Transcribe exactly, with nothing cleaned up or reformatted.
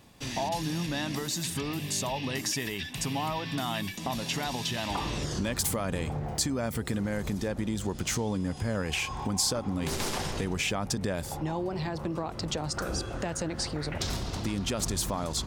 All new Man versus. Food, Salt Lake City. Tomorrow at nine on the Travel Channel. Next Friday, two African-American deputies were patrolling their parish when suddenly they were shot to death. No one has been brought to justice. That's inexcusable. The Injustice Files.